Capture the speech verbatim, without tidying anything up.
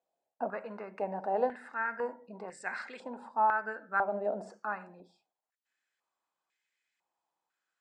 Aber in der generellen Frage, in der sachlichen Frage waren wir uns einig.